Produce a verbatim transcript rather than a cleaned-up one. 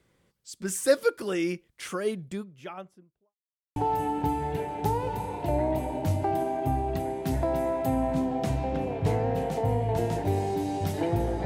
Specifically, trade Duke Johnson.